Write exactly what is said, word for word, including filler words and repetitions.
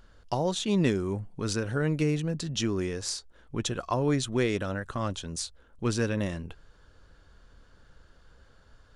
All she knew was that her engagement to Julius, which had always weighed on her conscience, was at an end.